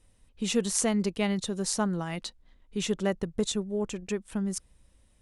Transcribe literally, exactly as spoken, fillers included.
He should ascend again into the sunlight. He should let the bitter water drip from his